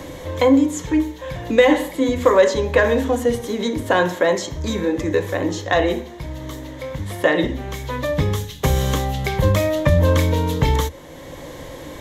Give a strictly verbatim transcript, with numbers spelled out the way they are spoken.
And it's free. Merci for watching Commune Française T V, sound French even to the French. Allez, salut!